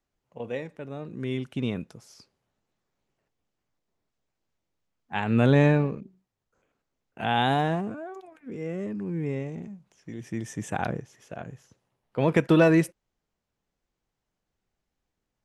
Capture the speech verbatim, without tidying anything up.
O de, perdón, mil quinientos. Ándale. Ah, muy bien, muy bien. Sí, sí, sí sabes, sí sabes. ¿Cómo que tú la diste?